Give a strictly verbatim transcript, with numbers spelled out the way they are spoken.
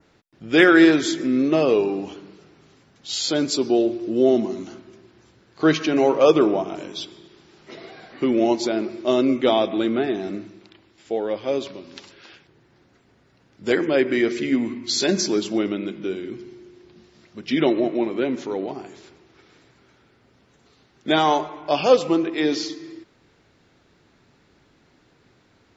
There is no sensible woman, Christian or otherwise, who wants an ungodly man for a husband. There may be a few senseless women that do, but you don't want one of them for a wife. Now, a husband is